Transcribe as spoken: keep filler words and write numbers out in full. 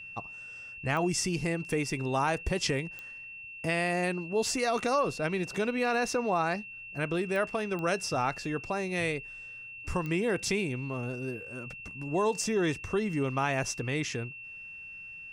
Now we see him facing live pitching, and we'll see how it goes. I mean, it's going to be on S N Y, and I believe they're playing the Red Sox, so you're playing a premier team, uh, a World Series preview in my estimation.